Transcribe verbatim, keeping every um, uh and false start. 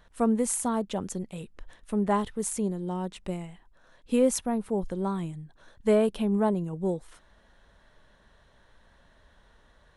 From this side jumped an ape, from that was seen a large bear. Here sprang forth a lion, there came running a wolf.